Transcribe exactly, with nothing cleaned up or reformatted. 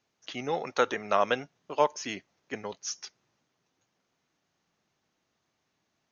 Kino unter dem Namen "Roxy" genutzt.